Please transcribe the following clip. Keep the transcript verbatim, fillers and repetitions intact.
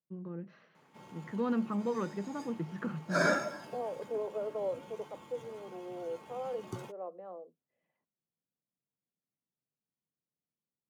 거를 네 그거는 방법을 어떻게 찾아볼 수 있을 것 같은데요. 어 저 그래서 저도 갑작스러워 차라리 믿으라면